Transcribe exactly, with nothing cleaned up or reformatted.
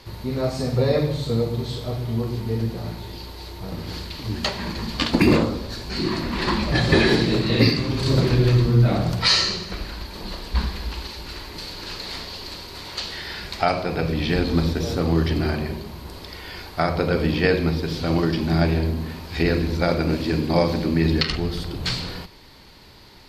e na Assembleia dos Santos a tua fidelidade. Amém. Ata da vigésima sessão ordinária. Ata da vigésima sessão ordinária, realizada no dia nove do mês de agosto